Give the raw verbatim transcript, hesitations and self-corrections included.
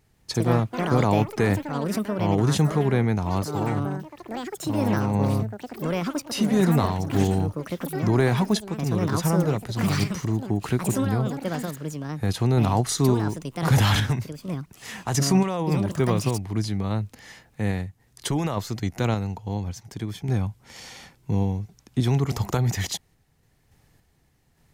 제가 열아홉 때 어, 오디션 프로그램에 나와서 티비에도 나오고 노래하고 싶었던 티비에도 나오고 노래하고 싶었던 노래도 사람들 앞에서 많이 부르고 그랬거든요. 못 돼봐서 모르지만 네, 저는 아홉수 그 나름 아직 스물아홉은 못 돼봐서 모르지만 네, 좋은 아홉수도 있다라는 거 말씀드리고 싶네요. 뭐 이 정도로 덕담이 될지